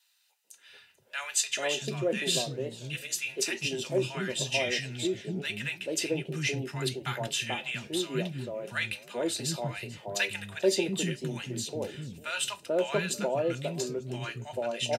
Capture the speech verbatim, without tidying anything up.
Now, in situations, now, in situations like, this, like this, if it's the intentions of the higher institutions, they can then continue pushing price back to the upside, breaking past this high, taking liquidity in two points. First off, the buyers that were looking to buy opportunistic